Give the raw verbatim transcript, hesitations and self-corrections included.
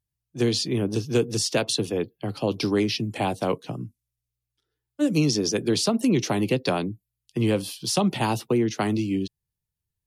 there's, you know, the, the, the steps of it are called duration path outcome. What that means is that there's something you're trying to get done, and you have some pathway you're trying to use.